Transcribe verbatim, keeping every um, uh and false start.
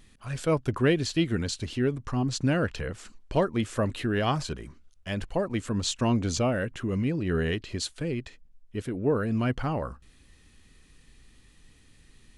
I felt the greatest eagerness to hear the promised narrative, partly from curiosity, and partly from a strong desire to ameliorate his fate if it were in my power.